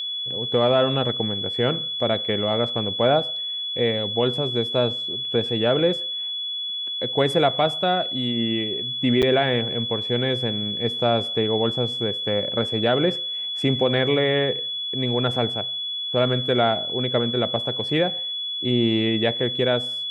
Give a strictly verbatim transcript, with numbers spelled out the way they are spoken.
Te voy a dar una recomendación para que lo hagas cuando puedas. Eh, bolsas de estas resellables, eh, cuece la pasta y divídela en, en porciones en estas, te digo, bolsas este, resellables sin ponerle ninguna salsa. Solamente la, únicamente la pasta cocida y ya que quieras